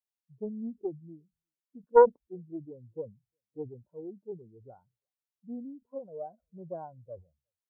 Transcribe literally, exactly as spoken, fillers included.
जोंनि केकनि सिक्रेट इनग्रेडियेंटजों गोजोनथावै गोमोयोब्ला बेनि थावनाया मोजां जागोन।